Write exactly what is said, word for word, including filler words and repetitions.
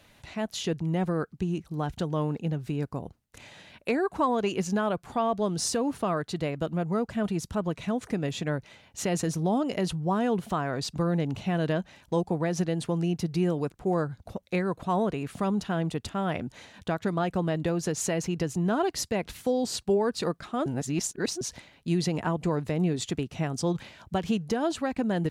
Pets should never be left alone in a vehicle. Air quality is not a problem so far today, but Monroe County's Public Health Commissioner says as long as wildfires burn in Canada, local residents will need to deal with poor air quality from time to time. Doctor Michael Mendoza says he does not expect full sports or concerts using outdoor venues to be canceled, but he does recommend that